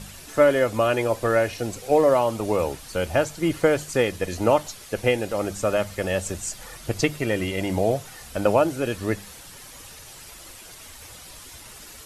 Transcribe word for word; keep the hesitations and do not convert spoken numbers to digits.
portfolio of mining operations all around the world. So it has to be first said that it's not dependent on its South African assets particularly anymore, and the ones that it re